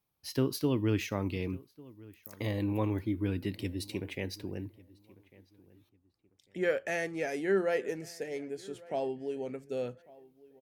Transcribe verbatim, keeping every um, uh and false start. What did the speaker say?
Still, still a really strong game, and one where he really did give his team a chance to win. Yeah, and yeah, you're right in saying this was probably one of the